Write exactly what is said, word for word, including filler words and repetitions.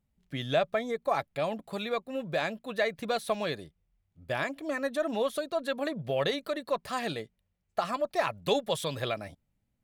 ପିଲା ପାଇଁ ଏକ ଆକାଉଣ୍ଟ ଖୋଲିବାକୁ ମୁଁ ବ୍ୟାଙ୍କକୁ ଯାଇଥିବା ସମୟରେ ବ୍ୟାଙ୍କ ମ୍ୟାନେଜର ମୋ ସହିତ ଯେଭଳି ବଡ଼େଇ କରି କଥା ହେଲେ, ତାହା ମୋତେ ଆଦୌ ପସନ୍ଦ ହେଲାନାହିଁ।